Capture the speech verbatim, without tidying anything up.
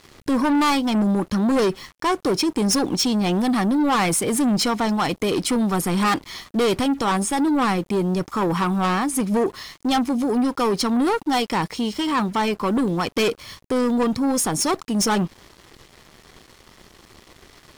Từ hôm nay ngày mùng một tháng mười, các tổ chức tín dụng chi nhánh ngân hàng nước ngoài sẽ dừng cho vay ngoại tệ chung và dài hạn để thanh toán ra nước ngoài tiền nhập khẩu hàng hóa, dịch vụ nhằm phục vụ nhu cầu trong nước ngay cả khi khách hàng vay có đủ ngoại tệ từ nguồn thu sản xuất kinh doanh.